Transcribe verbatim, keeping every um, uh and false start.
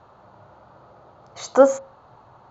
что с